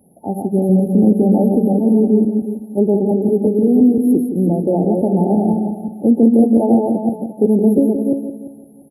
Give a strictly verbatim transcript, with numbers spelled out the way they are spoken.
Así que en ese momento que van a vivir el desgaste de bien y no te va a pasar nada. Entonces, pero no te